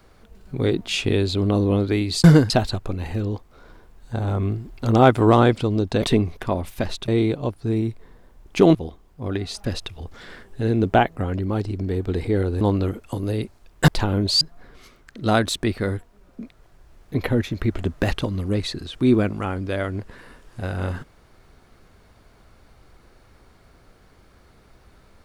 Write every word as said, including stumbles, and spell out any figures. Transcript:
which is another one of these sat up on a hill. Um, and I've arrived on the Dating Car Festival of the Jauntable, or at least festival. And in the background, you might even be able to hear them on the on the town's loudspeaker, encouraging people to bet on the races. We went round there and uh,